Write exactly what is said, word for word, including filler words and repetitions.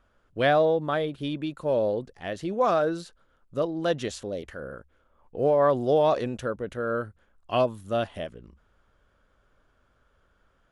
Well might he be called, as he was, the legislator, or law interpreter of the heaven.